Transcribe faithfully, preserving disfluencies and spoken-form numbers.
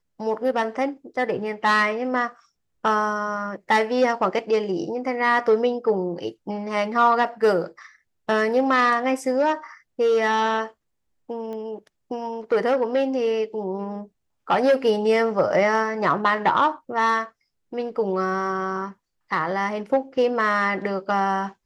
một người bạn thân cho đến hiện tại, nhưng mà uh, tại vì khoảng cách địa lý nên thành ra tụi mình cũng ít hẹn hò gặp gỡ. Uh, nhưng mà ngày xưa thì uh, um, um, tuổi thơ của mình thì cũng có nhiều kỷ niệm với uh, nhóm bạn đó, và mình cũng uh, khá là hạnh phúc khi mà được uh,